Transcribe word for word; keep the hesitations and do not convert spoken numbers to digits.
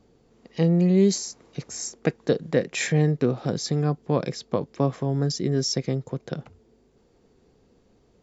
analysts expected that trend to hurt Singapore's export performance in the second quarter